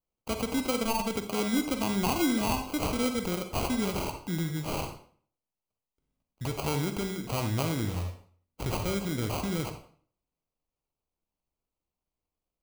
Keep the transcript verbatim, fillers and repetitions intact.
Dat de titel dragen de kronieken van Narnia, geschreven door C S Lewis. De kronieken van Narnia, geschreven door C S